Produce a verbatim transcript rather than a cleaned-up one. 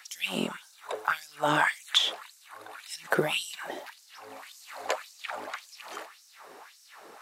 dream are large and green.